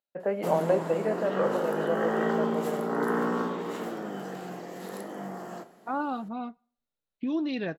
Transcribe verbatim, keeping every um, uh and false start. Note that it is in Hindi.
रहता है कि ऑनलाइन सही रहता है प्रॉडक्ट अमेज़न और फ्लिपकार्ट वगैरह? हाँ हाँ, क्यों नहीं रहता?